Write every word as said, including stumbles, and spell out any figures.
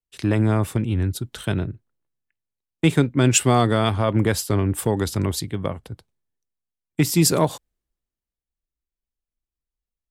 mich länger von ihnen zu trennen. Ich und mein Schwager haben gestern und vorgestern auf sie gewartet. Ist dies auch